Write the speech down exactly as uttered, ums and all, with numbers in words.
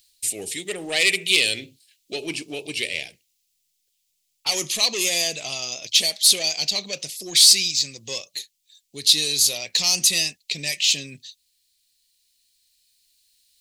For if you were going to write it again, what would you what would you add? I would probably add uh, a chapter. So I, I talk about the four C's in the book, which is uh, content, connection,